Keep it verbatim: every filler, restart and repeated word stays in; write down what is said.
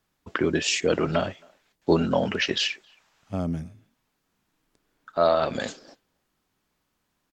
plus au-dessus, Adonai, au nom de Jésus. Amen. Amen.